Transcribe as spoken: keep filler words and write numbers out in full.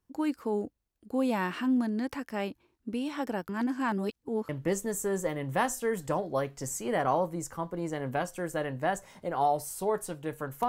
गयखौ गया हां मोननो थाखाय बे हाग्राङानो हानय ओ And businesses and investors don't like to see that. All of these companies and investors that invest in all sorts of different funds